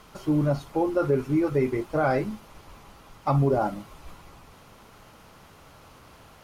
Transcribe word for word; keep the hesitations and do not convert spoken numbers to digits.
su una sponda del Rio dei Vetrai a Murano.